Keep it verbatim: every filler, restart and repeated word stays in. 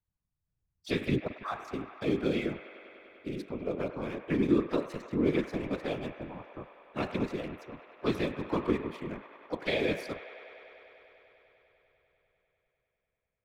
Cerchi di calmarsi, aiuto io. Ti risponde l'operatore. Prima di tutto, si assicura che il sonico sia realmente morto. Un attimo di silenzio. Poi sento un colpo di fucile. Ok, adesso.